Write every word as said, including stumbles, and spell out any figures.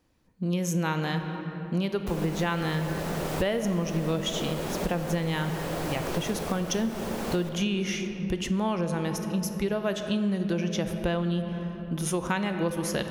Nieznane, niedopowiedziane, bez możliwości sprawdzenia, jak to się skończy, to dziś być może zamiast inspirować innych do życia w pełni, do słuchania głosu serca,